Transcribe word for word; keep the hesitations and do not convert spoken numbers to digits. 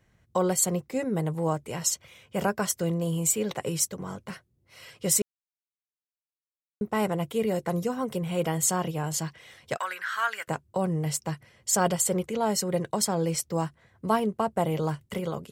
ollessani kymmenvuotias ja rakastuin niihin siltä istumalta. Jo si- päivänä kirjoitan johonkin heidän sarjaansa ja olin haljeta onnesta saada seni tilaisuuden osallistua vain paperilla trilogiaan.